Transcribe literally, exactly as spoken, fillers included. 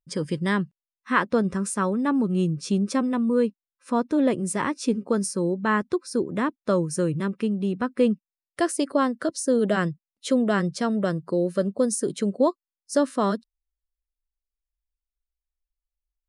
chở Việt Nam. Hạ tuần tháng sáu năm một nghìn chín trăm năm mươi, Phó Tư lệnh Dã chiến quân số ba Túc Dụ đáp tàu rời Nam Kinh đi Bắc Kinh. Các sĩ quan cấp sư đoàn, trung đoàn trong đoàn cố vấn quân sự Trung Quốc do Phó